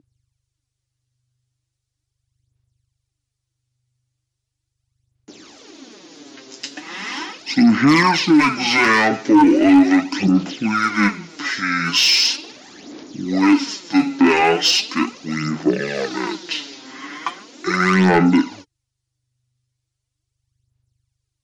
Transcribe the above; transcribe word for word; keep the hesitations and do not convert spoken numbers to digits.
So here's an example of a completed piece with the basket weave on it. And